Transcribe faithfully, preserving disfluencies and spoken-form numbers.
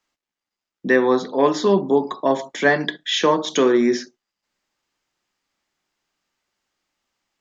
There was also a book of Trent short stories.